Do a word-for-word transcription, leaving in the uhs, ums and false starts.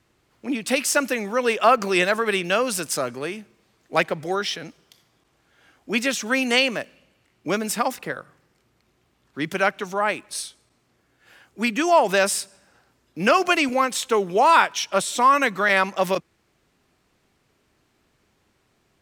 When you take something really ugly and everybody knows it's ugly, like abortion, we just rename it women's health care, reproductive rights. We do all this. Nobody wants to watch a sonogram of a